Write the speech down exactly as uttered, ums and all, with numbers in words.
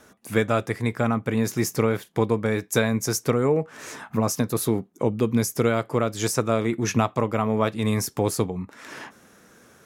Veda a technika nám priniesli stroje v podobe cé en cé strojov. Vlastne to sú obdobné stroje, akorát, že sa dali už naprogramovať iným spôsobom.